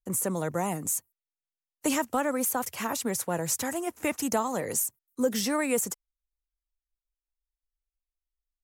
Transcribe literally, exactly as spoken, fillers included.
and similar brands. They have buttery soft cashmere sweaters starting at fifty dollars, luxurious